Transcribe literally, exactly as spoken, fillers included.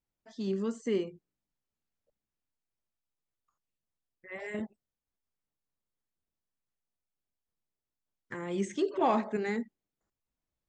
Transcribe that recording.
Aqui, você. É. Ah, isso que importa, né?